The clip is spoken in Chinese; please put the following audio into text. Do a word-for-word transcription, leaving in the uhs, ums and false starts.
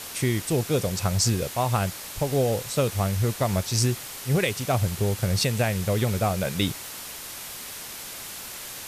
去做各种尝试的，包含透过社团或干嘛，其实你会累积到很多可能现在你都用得到的能力。